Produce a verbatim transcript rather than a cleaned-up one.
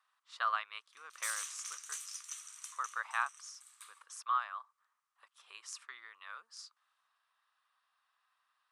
Shall I make you a pair of slippers? Or perhaps, with a smile, a case for your nose?